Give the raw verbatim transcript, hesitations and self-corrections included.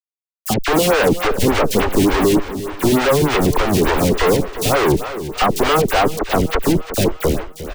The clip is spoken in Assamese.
আপোনাৰ ৰাজ্যখন গঠন কৰিবলৈ উন্নয়ন মনিকৰণ ব্যৱহাৰ কৰক আৰু আপোনাৰ গাত শান্তি পাইছে।